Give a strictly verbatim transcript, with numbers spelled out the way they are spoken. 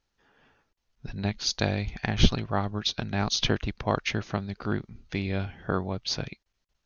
The next day, Ashley Roberts announced her departure from the group via her website.